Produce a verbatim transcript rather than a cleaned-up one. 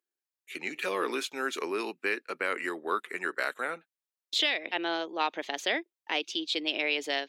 Can you tell our listeners a little bit about your work and your background? Sure. I'm a law professor. I teach in the areas of